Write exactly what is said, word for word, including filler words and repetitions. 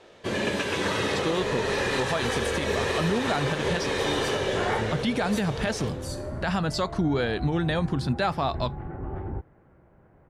stået på, på høj intensitet var. Og nogle gange har det passet. Og de gange, det har passet, der har man så kunne øh, måle nerveimpulsen derfra og